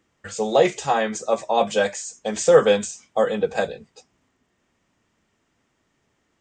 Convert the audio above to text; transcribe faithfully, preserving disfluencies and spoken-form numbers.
The lifetimes of objects and servants are independent.